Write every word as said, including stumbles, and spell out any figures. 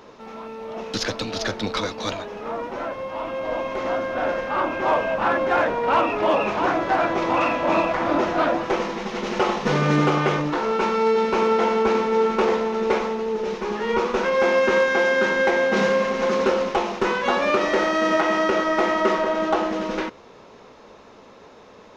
ぶつかってもぶつかっても壁は壊れない。